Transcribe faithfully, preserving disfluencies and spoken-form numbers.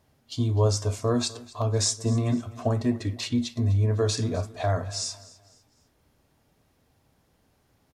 He was the first Augustinian appointed to teach in the University of Paris.